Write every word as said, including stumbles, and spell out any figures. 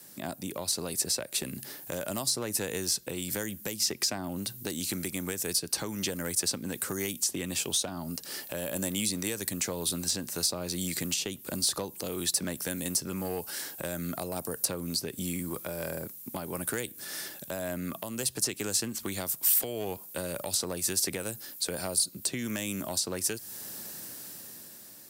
at the oscillator section. Uh, an oscillator is a very basic sound that you can begin with. It's a tone generator, something that creates the initial sound, uh, and then using the other controls and the synthesizer, you can shape and sculpt those to make them into the more um, elaborate tones that you uh, might want to create. Um, on this particular synth, we have four uh, oscillators together, so it has two main oscillators.